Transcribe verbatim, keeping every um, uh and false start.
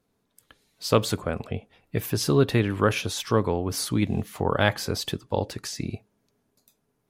Subsequently, it facilitated Russia's struggle with Sweden for access to the Baltic Sea.